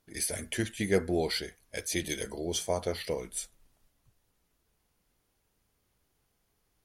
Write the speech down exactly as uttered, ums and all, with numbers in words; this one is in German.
ist ein tüchtiger Bursche, erzählte der Großvater stolz.